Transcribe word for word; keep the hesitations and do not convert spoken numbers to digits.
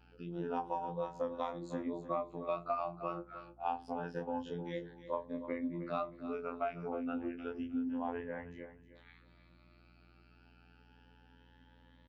टीमेला होगा सरकारी सहयोग प्राप्त होगा काम पर आप समय से पहुंचेंगे तो अपने पेंडिंग काम पूरे कर पाएंगे, वरना लेट लतीफ मारे जाएंगे।